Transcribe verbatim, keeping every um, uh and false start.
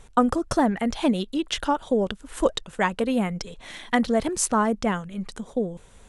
Uncle Clem and Henny each caught hold of a foot of Raggedy Andy and let him slide down into the hole.